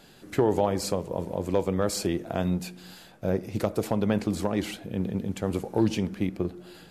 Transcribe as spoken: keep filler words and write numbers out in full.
Pure voice of, of, of love and mercy, and uh, he got the fundamentals right in, in, in terms of urging people